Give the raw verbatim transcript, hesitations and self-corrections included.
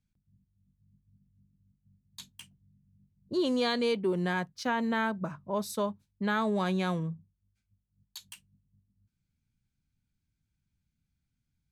Ini anụ edo na-acha na-agba ọsọ n'anwụ anyanwụ.